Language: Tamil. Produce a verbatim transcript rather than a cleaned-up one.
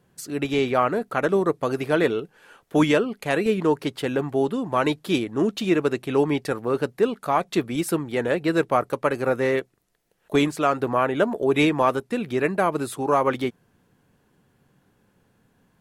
இடையேயான கடலோர பகுதிகளில் புயல் கரையை நோக்கி செல்லும் போது மணிக்கு நூற்றி இருபது கிலோமீட்டர் வேகத்தில் காற்று வீசும் என எதிர்பார்க்கப்படுகிறது. குயின்ஸ்லாந்து மாநிலம் ஒரே மாதத்தில் இரண்டாவது சூறாவளியை